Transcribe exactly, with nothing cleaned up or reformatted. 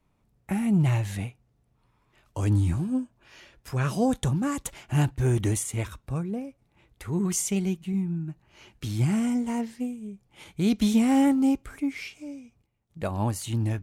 un navet. Oignons, poireaux, tomates, un peu de serpolet, tous ces légumes bien lavés et bien épluchés dans une